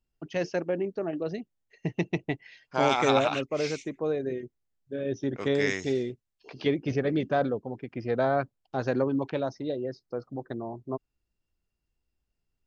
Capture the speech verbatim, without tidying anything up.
Chester Bennington, algo así. Como que va más por ese tipo de, de, de decir que, Ok. que, que quiere- quisiera imitarlo, como que quisiera hacer lo mismo que él hacía y eso. Entonces como que no, no